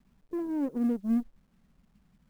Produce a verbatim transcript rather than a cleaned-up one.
Là, on a dit